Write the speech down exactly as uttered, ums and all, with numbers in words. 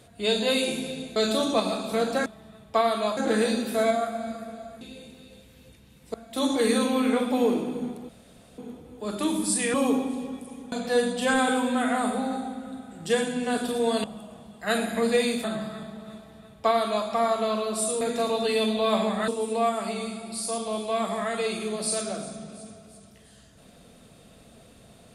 يديه فتطهر قال فتبهر العقول وتفزع الدجال معه جنة ونار. عن حذيفة قال قال رسول الله رضي الله عنه الله صلى الله عليه وسلم